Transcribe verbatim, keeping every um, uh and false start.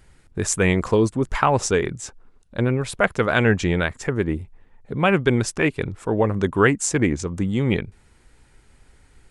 This they enclosed with palisades, and in respect of energy and activity, it might have been mistaken for one of the great cities of the Union.